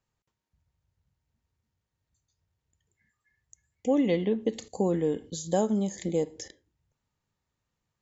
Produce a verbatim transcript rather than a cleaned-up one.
поля любит колю с давних лет